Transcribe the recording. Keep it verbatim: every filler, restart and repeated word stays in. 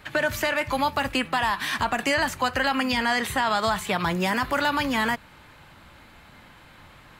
Pero observe cómo a partir, para, a partir de las cuatro de la mañana del sábado hacia mañana por la mañana